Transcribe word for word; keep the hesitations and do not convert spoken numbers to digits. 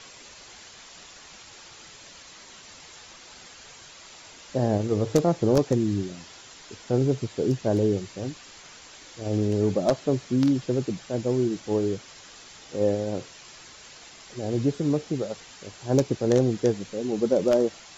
آه، ببساطة عشان هو كان استنزف إسرائيل فعليا، فاهم؟ يعني وبقى أصلا في شبكة دفاع جوي قوية. آه، يعني الجيش المصري بقى في في حالة قتالية ممتازة، فاهم؟ وبدأ بقى